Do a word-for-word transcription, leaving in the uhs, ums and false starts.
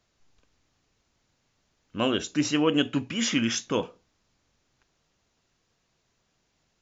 малыш ты сегодня тупишь или что